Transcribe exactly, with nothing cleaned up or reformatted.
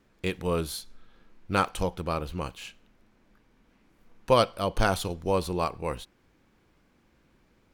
it was not talked about as much. But El Paso was a lot worse.